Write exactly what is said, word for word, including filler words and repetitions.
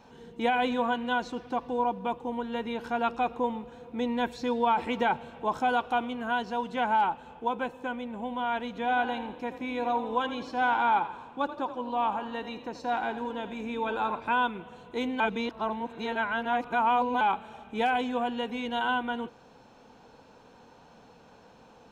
يا أيها الناس اتقوا ربكم الذي خلقكم من نفس واحدة وخلق منها زوجها وبث منهما رجالا كثيرا ونساء واتقوا الله الذي تساءلون به والأرحام إن أبي قرمك لعناك الله. يا أيها الذين آمنوا